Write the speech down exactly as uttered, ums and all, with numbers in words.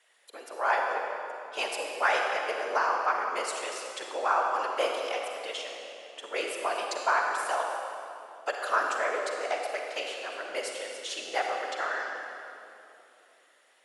Husband's arrival, Hansel's wife had been allowed by her mistress to go out on a begging expedition to raise money to buy herself, but contrary to the expectation of her mistress, she never returned.